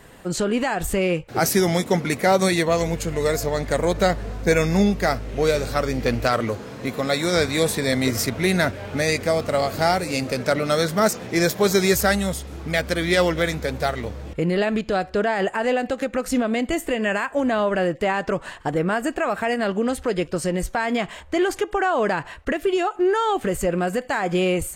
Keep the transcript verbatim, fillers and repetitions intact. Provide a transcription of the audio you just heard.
consolidarse. Ha sido muy complicado, he llevado muchos lugares a bancarrota, pero nunca voy a dejar de intentarlo. Y con la ayuda de Dios y de mi disciplina me he dedicado a trabajar y a intentarlo una vez más. Y después de diez años me atreví a volver a intentarlo. En el ámbito actoral, adelantó que próximamente estrenará una obra de teatro, además de trabajar en algunos proyectos en España, de los que por ahora prefirió no ofrecer más detalles.